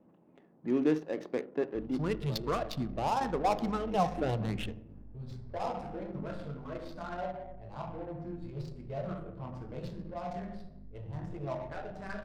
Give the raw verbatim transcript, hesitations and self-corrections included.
Builders expected a deep... Flint is brought to you by the Rocky Mountain Health Foundation, who is proud to bring the Western lifestyle and outdoor enthusiasts together for conservation projects, enhancing elk habitat,